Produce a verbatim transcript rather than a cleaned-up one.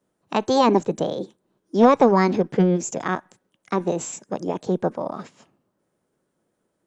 At the end of the day, you are the one who proves to others what you are capable of.